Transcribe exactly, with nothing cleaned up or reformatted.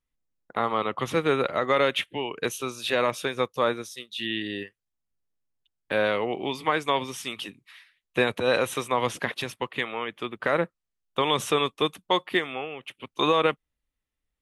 Ah, mano, com certeza. Agora, tipo, essas gerações atuais, assim, de. é, o- os mais novos, assim, que tem até essas novas cartinhas Pokémon e tudo, cara, estão lançando todo Pokémon, tipo, toda hora.